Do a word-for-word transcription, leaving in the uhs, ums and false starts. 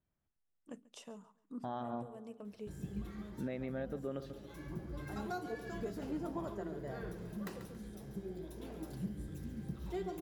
अच्छा। मैंने तो वन हाँ। ही कंप्लीट नहीं किया। नहीं नहीं, मैंने तो दोनों से। 아니, 개- 개성이 선보가 있다는 그래.